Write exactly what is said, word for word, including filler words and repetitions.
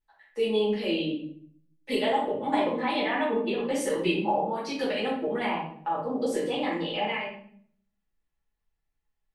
Tuy nhiên thì thì đó, nó cũng mày cũng thấy rồi đó, nó cũng chỉ là một cái sự biện hộ thôi, chứ cơ bản nó cũng là ờ, có một cái sự trái ngành nhẹ ở đây.